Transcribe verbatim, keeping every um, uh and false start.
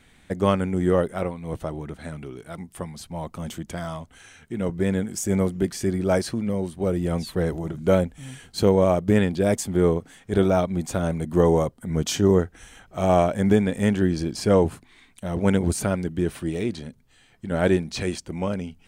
I'd gone to New York, I don't know if I would have handled it. I'm from a small country town, you know, been in, seeing those big city lights, who knows what a young Fred would have done. Mm-hmm. So uh, being in Jacksonville, it allowed me time to grow up and mature. Uh, and then the injuries itself, uh, when it was time to be a free agent, you know, I didn't chase the money.